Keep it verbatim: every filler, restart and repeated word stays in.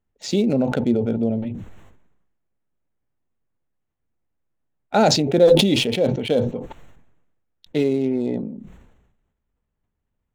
Sì, non ho capito, perdonami. Ah, si interagisce, certo, certo. Ehm